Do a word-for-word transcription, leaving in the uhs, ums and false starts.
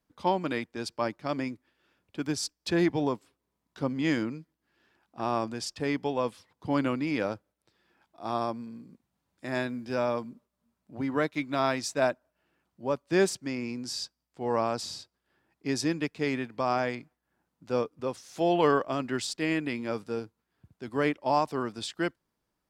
culminate this by coming to this table of commune, uh, this table of koinonia, um, and um, we recognize that what this means for us is indicated by the, the fuller understanding of the, the great author of the Scripture,